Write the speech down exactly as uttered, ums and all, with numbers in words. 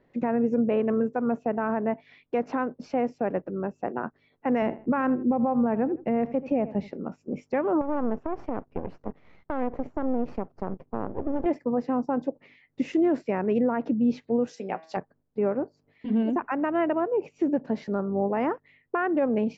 Çünkü hani bizim beynimizde mesela hani geçen şey söyledim mesela. Hani ben babamların e, Fethiye'ye taşınmasını istiyorum ama babam mesela şey yapıyor işte. Ben taşısam ne iş yapacağım ki falan. Biz de diyoruz ki baba şu an sen çok düşünüyorsun yani illaki bir iş bulursun yapacak diyoruz. Hı hı. Mesela annemler de bana diyor ki siz de taşının Muğla'ya. Ben diyorum ne iş